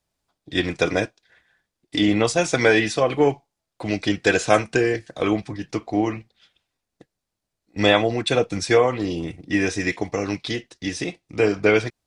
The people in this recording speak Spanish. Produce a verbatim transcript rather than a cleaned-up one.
y en internet. Y no sé, se me hizo algo como que interesante, algo un poquito cool. Me llamó mucho la atención y, y decidí comprar un kit. Y sí, de, de vez en